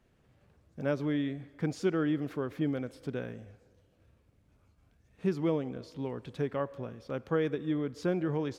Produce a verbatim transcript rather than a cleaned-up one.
And as we consider even for a few minutes today, His willingness, Lord, to take our place, I pray that you would send your Holy